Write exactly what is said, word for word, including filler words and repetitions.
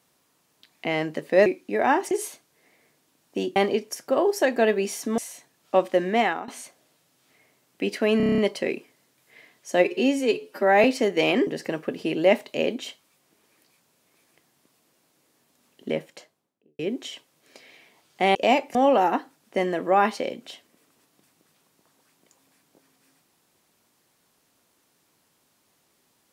And the further your ask is, the and it's also got to be small of the mouse between the two. So is it greater than, I'm just going to put here left edge, left edge, and X smaller than the right edge.